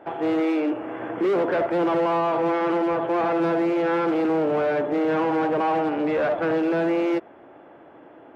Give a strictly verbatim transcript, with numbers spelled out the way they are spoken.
ليكفر الله عنهم أسوأ الذي عملوا ويجزيهم أجرهم بأحسن الذي